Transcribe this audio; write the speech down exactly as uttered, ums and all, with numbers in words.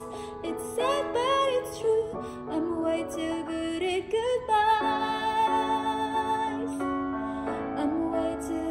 It's sad but it's true, I'm way too good at goodbye.